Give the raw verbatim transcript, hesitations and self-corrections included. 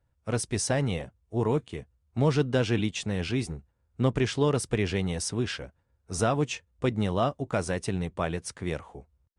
расписание, уроки, может даже личная жизнь, но пришло распоряжение свыше. Завуч подняла указательный палец кверху.